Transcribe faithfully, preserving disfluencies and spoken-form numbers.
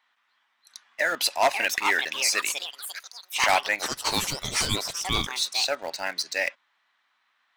Arabs often Arabs appeared often in the city, city, shopping several times a day.